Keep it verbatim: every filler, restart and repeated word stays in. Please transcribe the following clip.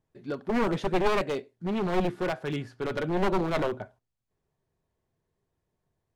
lo único que yo quería era que mínimo Ellie fuera feliz, pero terminó como una loca.